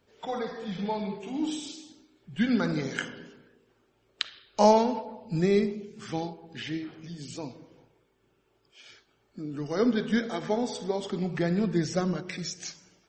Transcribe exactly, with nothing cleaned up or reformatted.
collectivement nous tous, d'une manière, en évangélisant. Le royaume de Dieu avance lorsque nous gagnons des âmes à Christ.